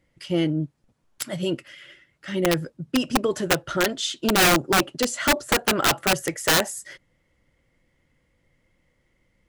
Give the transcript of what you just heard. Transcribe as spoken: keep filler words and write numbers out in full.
can, I think, kind of beat people to the punch, you know, like just help set them up for success.